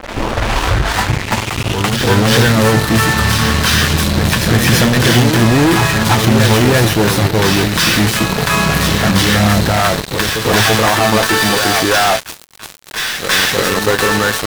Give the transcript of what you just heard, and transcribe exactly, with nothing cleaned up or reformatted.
por un entrenador físico. Precisamente contribuye a su mejoría y su desarrollo físico. También acá, por eso trabajamos la psicomotricidad, el efecto inverso.